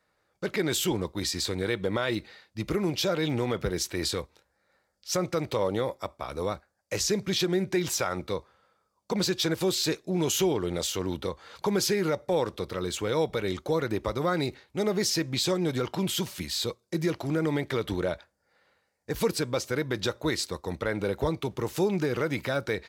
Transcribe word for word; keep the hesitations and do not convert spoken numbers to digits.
perché nessuno qui si sognerebbe mai di pronunciare il nome per esteso. Sant'Antonio, a Padova, è semplicemente il santo, come se ce ne fosse uno solo in assoluto, come se il rapporto tra le sue opere e il cuore dei padovani non avesse bisogno di alcun suffisso e di alcuna nomenclatura. E forse basterebbe già questo a comprendere quanto profonde e radicate